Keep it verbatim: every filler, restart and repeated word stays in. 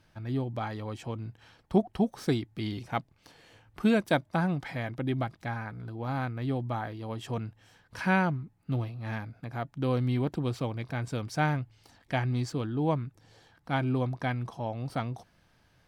นโยบายเยาวชนทุกๆสี่ปีครับเพื่อจัดตั้งแผนปฏิบัติการหรือว่านโยบายเยาวชนข้ามหน่วยงานนะครับโดยมีวัตถุประสงค์ในการเสริมสร้างการมีส่วนร่วมการรวมกันของสังคม